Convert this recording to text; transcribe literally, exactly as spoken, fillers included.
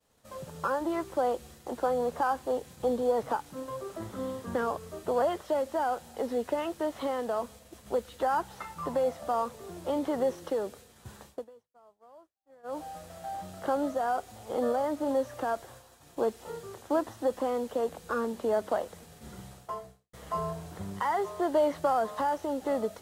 onto your plate and pouring the coffee into your cup. Now, the way it starts out is we crank this handle, which drops the baseball into this tube. The baseball rolls through, comes out, and lands in this cup, which flips the pancake onto your plate. As the baseball is passing through the